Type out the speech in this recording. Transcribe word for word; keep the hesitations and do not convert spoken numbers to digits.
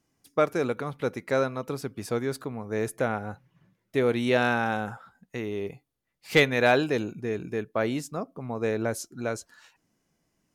parte de lo que hemos platicado en otros episodios, como de esta teoría eh, general del, del, del país, ¿no? Como de las, las